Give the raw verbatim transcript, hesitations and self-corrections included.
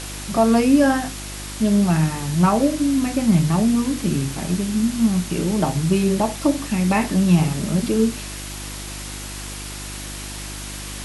có lý á, nhưng mà nấu mấy cái này nấu nướng thì phải đến kiểu động viên đốc thúc hai bác ở nhà nữa chứ.